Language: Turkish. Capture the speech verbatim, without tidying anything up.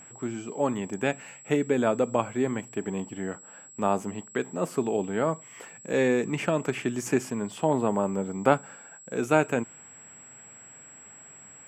bin dokuz yüz on yedi'de Heybeliada Bahriye Mektebi'ne giriyor Nazım Hikmet. Nasıl oluyor? E, Nişantaşı Lisesi'nin son zamanlarında e, zaten